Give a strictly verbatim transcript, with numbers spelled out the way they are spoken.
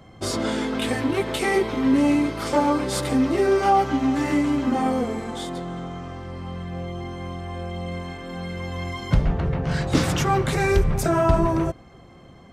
Can you keep me close? Can you love me most? You've drunk it down.